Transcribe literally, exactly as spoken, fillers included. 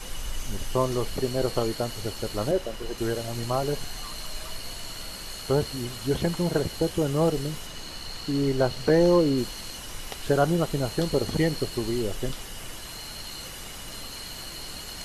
son los primeros habitantes de este planeta, antes de que hubieran animales. Entonces yo siento un respeto enorme y las veo y será mi imaginación, pero siento su vida, siento